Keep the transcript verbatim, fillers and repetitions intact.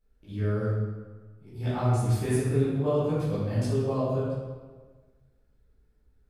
you're you know, obviously physically well equipped, but mentally well equipped.